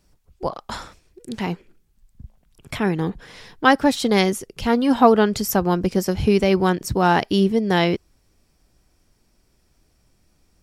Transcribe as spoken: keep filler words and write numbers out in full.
What? Okay. Carrying on. My question is, can you hold on to someone because of who they once were, even though